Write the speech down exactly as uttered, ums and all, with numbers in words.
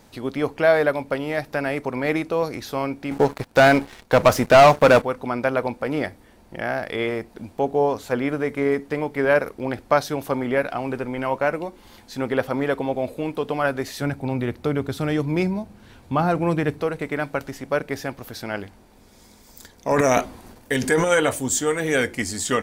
ejecutivos clave de la compañía están ahí por méritos y son tipos que están capacitados para poder comandar la compañía. ¿Ya? Eh, un poco salir de que tengo que dar un espacio a un familiar a un determinado cargo, sino que la familia como conjunto toma las decisiones con un directorio que son ellos mismos, más algunos directores que quieran participar que sean profesionales. Ahora, el tema de las fusiones y adquisiciones.